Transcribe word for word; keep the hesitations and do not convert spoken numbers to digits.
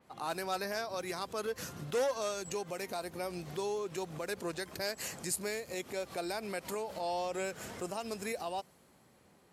आने वाले हैं और यहाँ पर दो जो बड़े कार्यक्रम दो जो बड़े प्रोजेक्ट हैं जिसमें एक कल्याण मेट्रो और प्रधानमंत्री आवास